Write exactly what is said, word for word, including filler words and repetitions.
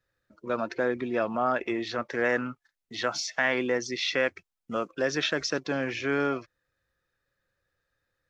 vraiment très régulièrement et j'entraîne, j'enseigne les échecs. Donc, les échecs, c'est un jeu